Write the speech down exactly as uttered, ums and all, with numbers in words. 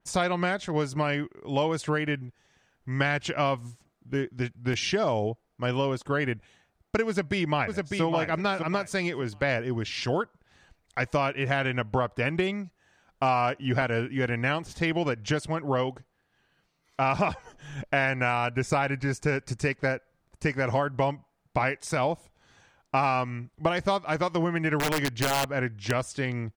title match was my lowest rated match of the, the, the show, my lowest graded, but it was a B minus. It was a B so minus. like I'm not so I'm not saying it was bad. It was short. I thought it had an abrupt ending. Uh, you had a you had an announce table that just went rogue, uh, and uh, decided just to to take that take that hard bump by itself. Um, but I thought I thought the women did a really good job at adjusting